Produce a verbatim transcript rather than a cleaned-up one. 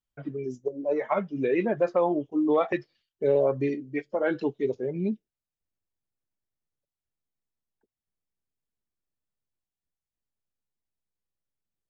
بالنسبه لاي حد العيله دفى، وكل واحد آه، بي- بيختار عيلته وكده، فاهمني؟